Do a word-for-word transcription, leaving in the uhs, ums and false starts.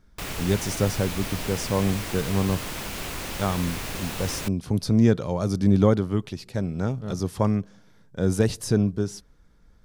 Und jetzt ist das halt wirklich der Song, der immer noch ja, am besten funktioniert auch, also den die Leute wirklich kennen, ne? Ja. Also von äh, sechzehn bis